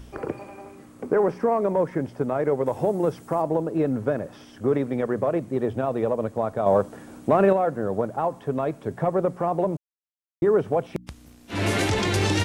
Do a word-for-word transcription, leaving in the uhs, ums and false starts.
There were strong emotions tonight over the homeless problem in Venice. Good evening, everybody. It is now the eleven o'clock hour. Lonnie Lardner went out tonight to cover the problem. Here is what she...